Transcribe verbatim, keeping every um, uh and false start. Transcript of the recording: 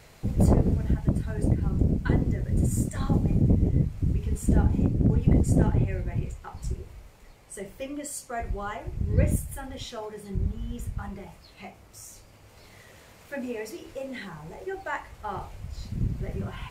to want to have the toes come under, but to start with, we can start here. Or you can start here already, it's up to you. So fingers spread wide, wrists under shoulders and knees under hips. From here, as we inhale, let your back arch, let your